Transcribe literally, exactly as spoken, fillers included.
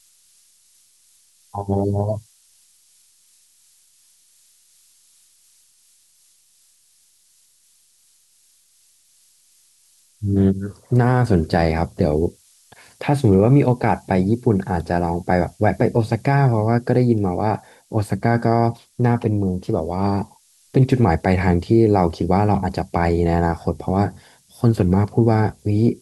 อ๋ออืมน่าสนใจครับเดี๋ยวถ้าสมมติว่ามีโอกาสไปญี่ปุ่นอาจจะลองไปแบบแวะไปโอซาก้าเพราะว่าก็ได้ยินมาว่าโอซาก้าก็น่าเป็นเมืองที่แบบว่าเป็นจุดหมายปลายทางที่เราคิดว่าเราอาจจะไปในอนาคตเพราะว่าคนส่วนมากพูดว่าวิ